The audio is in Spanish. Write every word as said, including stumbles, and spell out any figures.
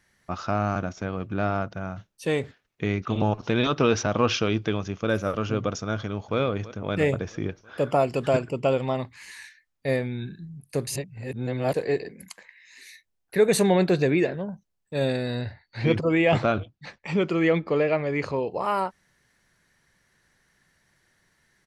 bajar, hacer algo de plata. Sí, Eh, como tener otro desarrollo, ¿viste? Como si fuera desarrollo de personaje en un juego, ¿viste? Bueno, sí, parecido. total, total, total, hermano. Em, to- sí, em, eh, creo que son momentos de vida, ¿no? Eh, el Sí, otro día, total. el otro día un colega me dijo, ¡guau!